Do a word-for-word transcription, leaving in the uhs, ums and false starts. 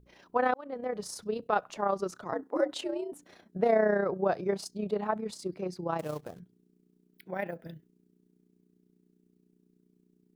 When I went in there to sweep up Charles's cardboard chewings, there what your you did have your suitcase wide open. Wide open.